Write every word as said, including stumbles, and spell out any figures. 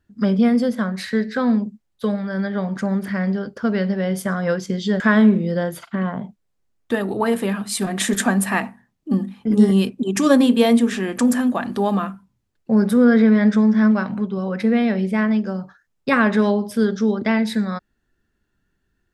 每天就想吃正宗的那种中餐，就特别特别香，尤其是川渝的菜。对，我我也非常喜欢吃川菜。嗯，就是你你住的那边就是中餐馆多吗？我住的这边中餐馆不多，我这边有一家那个亚洲自助，但是呢。